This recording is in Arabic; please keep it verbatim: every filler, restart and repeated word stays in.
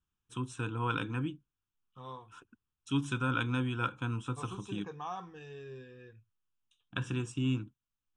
سوتس اللي هو الأجنبي. اه. سوتس ده الأجنبي، لا كان اه، مسلسل سوتس اللي خطير. كان معاه م... آسر ياسين.